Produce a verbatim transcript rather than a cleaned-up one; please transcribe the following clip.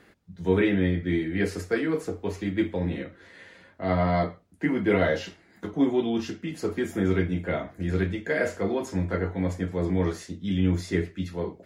во время еды вес остается, после еды полнею. Ты выбираешь, какую воду лучше пить, соответственно, из родника. Из родника, из колодца, но так как у нас нет возможности или не у всех пить